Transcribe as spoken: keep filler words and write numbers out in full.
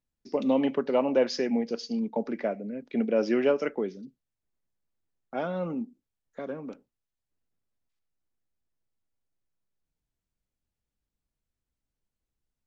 nome em Portugal não deve ser muito assim complicado, né? Porque no Brasil já é outra coisa, né? Ah, caramba.